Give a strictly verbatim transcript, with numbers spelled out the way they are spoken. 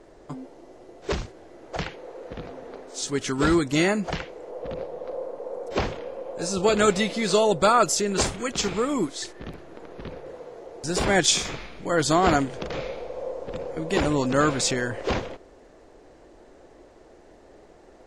Switcheroo again. This is what No D Q is all about, seeing the switcheroos. As this match wears on, I'm, I'm getting a little nervous here.